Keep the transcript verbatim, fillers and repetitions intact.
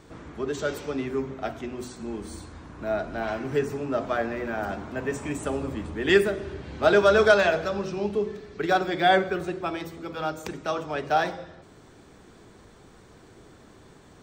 Vou deixar disponível aqui nos, nos, na, na, no resumo da página e na, na descrição do vídeo, beleza? Valeu, valeu, galera. Tamo junto. Obrigado, Vegarb, pelos equipamentos pro Campeonato Distrital de Muay Thai.